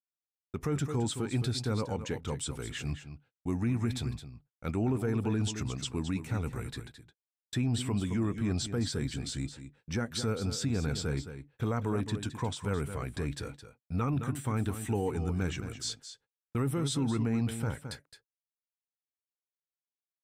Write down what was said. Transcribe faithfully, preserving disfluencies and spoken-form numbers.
The protocols for interstellar object observation were rewritten and all available instruments were recalibrated. Teams from the European Space Agency, JAXA and C N S A collaborated to cross-verify data. None could find a flaw in the measurements. The reversal remained fact.